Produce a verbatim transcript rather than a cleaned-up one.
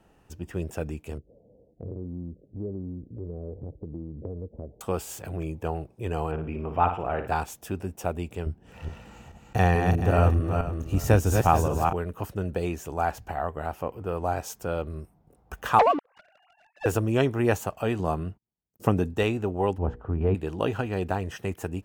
between tzaddikim. And we really, you know, have to be benefactors, and we don't, you know, and be mevatel our das to the tzaddikim. And um, um, he says as follows: we're in Kufnan Beis, the last paragraph, the last um, column. It says, from the day the world was created,